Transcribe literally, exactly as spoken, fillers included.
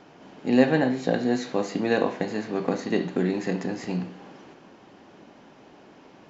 Eleven other charges for similar offences were considered during sentencing